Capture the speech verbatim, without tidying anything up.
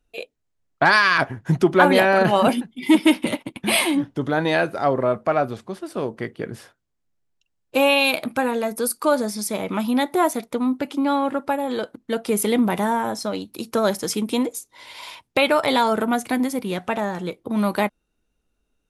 Ah, ¿tú Habla, por planeas, favor. tú planeas ahorrar para las dos cosas o qué quieres? Eh, para las dos cosas, o sea, imagínate hacerte un pequeño ahorro para lo, lo que es el embarazo y, y todo esto, ¿sí entiendes? Pero el ahorro más grande sería para darle un hogar.